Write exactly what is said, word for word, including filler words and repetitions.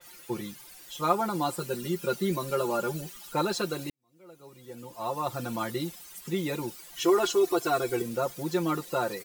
ಪುರಿ. ಶ್ರಾವಣ ಮಾಸದಲ್ಲಿ ಪ್ರತಿ ಮಂಗಳವಾರವೂ ಕಲಶದಲ್ಲಿ ಮಂಗಳಗೌರಿಯನ್ನು ಆವಾಹನ ಮಾಡಿ ಸ್ತ್ರೀಯರು ಷೋಡಶೋಪಚಾರಗಳಿಂದ ಪೂಜೆ ಮಾಡುತ್ತಾರೆ.